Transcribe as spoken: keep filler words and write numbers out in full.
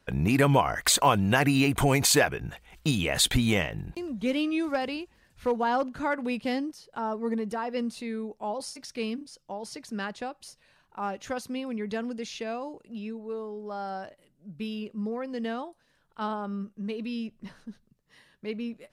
Anita Marks on ninety-eight point seven E S P N. Getting you ready for Wild Card Weekend. Uh, we're going to dive into all six games, all six matchups. Uh, trust me, when you're done with the show, you will uh, be more in the know. Um, maybe, maybe